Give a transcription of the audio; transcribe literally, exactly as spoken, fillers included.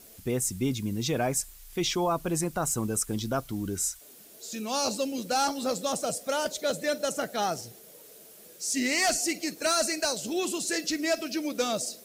O P S B de Minas Gerais fechou a apresentação das candidaturas. Se nós não mudarmos as nossas práticas dentro dessa casa, se esse que trazem das ruas o sentimento de mudança,